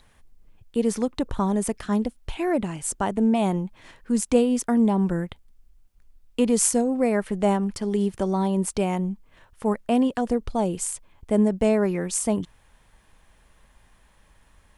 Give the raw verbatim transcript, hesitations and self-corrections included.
It is looked upon as a kind of paradise by the men whose days are numbered. It is so rare for them to leave the lion's den for any other place than the barriers Saint